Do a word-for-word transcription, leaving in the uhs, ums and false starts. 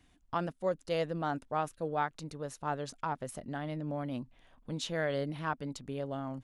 On the fourth day of the month, Roscoe walked into his father's office at nine in the morning, when Sheridan happened to be alone.